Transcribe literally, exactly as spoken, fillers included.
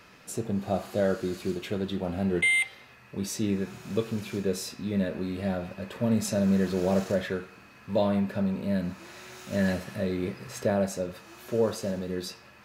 Sip and puff therapy through the Trilogy one hundred. We see that looking through this unit, we have a twenty centimeters of water pressure volume coming in and a, a status of four centimeters